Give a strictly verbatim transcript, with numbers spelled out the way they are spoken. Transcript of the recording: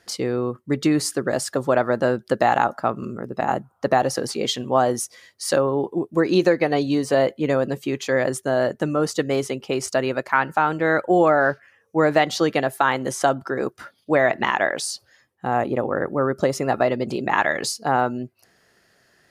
to reduce the risk of whatever the the bad outcome or the bad the bad association was. So we're either going to use it, you know, in the future as the the most amazing case study of a confounder, or we're eventually going to find the subgroup where it matters. Uh, you know, we're we're replacing that vitamin D matters. Um,